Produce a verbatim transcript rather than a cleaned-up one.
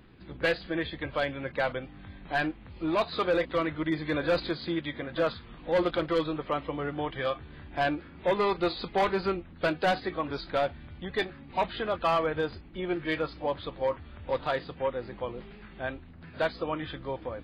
It's the best finish you can find in a cabin, and lots of electronic goodies. You can adjust your seat, you can adjust all the controls in the front from a remote here. And although the support isn't fantastic on this car, you can option a car where there's even greater squat support or thigh support as they call it, and that's the one you should go for.